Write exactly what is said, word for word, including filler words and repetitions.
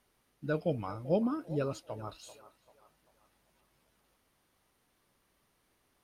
De goma a goma i elastòmers.